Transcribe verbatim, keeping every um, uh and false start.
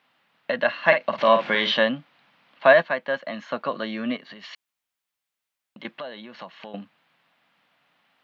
At the height of the operation, firefighters encircled the units with deployed the use of foam.